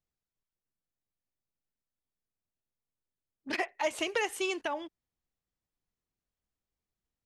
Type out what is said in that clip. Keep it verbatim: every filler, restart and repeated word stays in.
É sempre assim, então.